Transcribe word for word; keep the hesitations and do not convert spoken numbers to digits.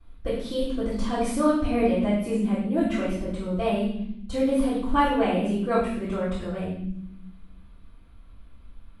But Keith, with a tug so imperative that Susan had no choice but to obey, turned his head quite away as he groped for the door to go in.